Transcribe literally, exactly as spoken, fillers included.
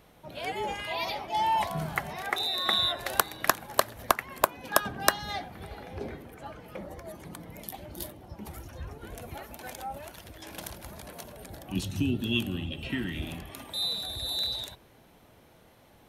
It was Cool Glover on the carry.